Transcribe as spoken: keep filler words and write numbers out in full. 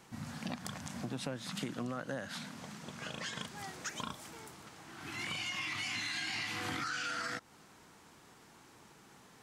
I decided to keep them like this.